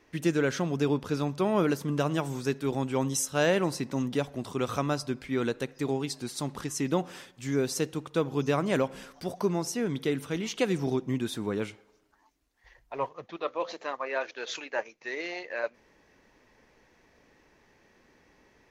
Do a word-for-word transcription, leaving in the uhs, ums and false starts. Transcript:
Député de la Chambre des représentants, la semaine dernière vous vous êtes rendu en Israël en ces temps de guerre contre le Hamas depuis l'attaque terroriste sans précédent du sept octobre dernier. Alors pour commencer, Michael Freilich, qu'avez-vous retenu de ce voyage ? Alors tout d'abord, c'était un voyage de solidarité. Euh...